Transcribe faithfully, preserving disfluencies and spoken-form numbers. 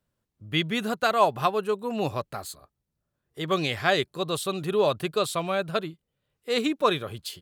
ବିବିଧତାର ଅଭାବ ଯୋଗୁଁ ମୁଁ ହତାଶ, ଏବଂ ଏହା ଏକ ଦଶନ୍ଧିରୁ ଅଧିକ ସମୟ ଧରି ଏହିପରି ରହିଛି।